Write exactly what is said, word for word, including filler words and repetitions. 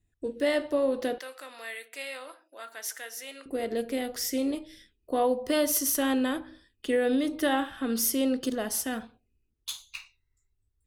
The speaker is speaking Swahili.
Upepo utatoka mwelekeo wa kaskazini kuelekea kusini kwa upesi sana, kilomita hamsini kila saa.